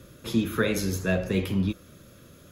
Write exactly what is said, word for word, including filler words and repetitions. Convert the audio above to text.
key phrases that they can use.